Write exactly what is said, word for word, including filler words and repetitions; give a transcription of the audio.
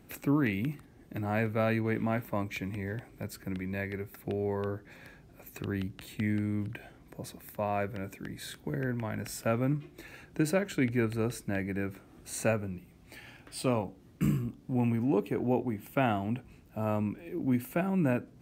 three, and I evaluate my function here, that's going to be negative four, a three cubed, plus a five and a three squared minus seven. This actually gives us negative seventy. So when we look at what we found, um, we found that